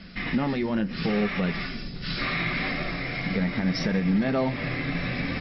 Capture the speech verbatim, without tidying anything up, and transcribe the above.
Normally you want it full, but I'm going to kind of set it in the middle.